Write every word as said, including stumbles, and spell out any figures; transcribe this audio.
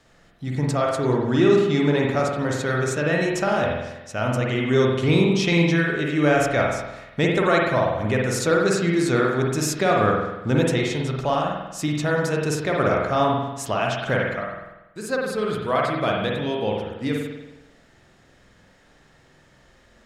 You can talk to a real human in customer service at any time. Sounds like a real game changer if you ask us. Make the right call and get the service you deserve with Discover. Limitations apply. See terms at discover.com slash credit card. This episode is brought to you by Michelob Ultra. The